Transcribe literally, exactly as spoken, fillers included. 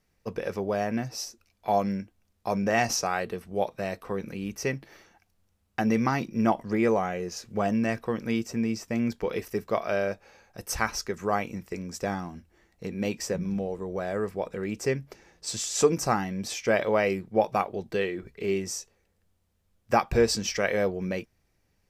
a bit of awareness on on their side of what they're currently eating. And they might not realise when they're currently eating these things, but if they've got a, a task of writing things down, it makes them more aware of what they're eating. So sometimes straight away what that will do is that person straight away will make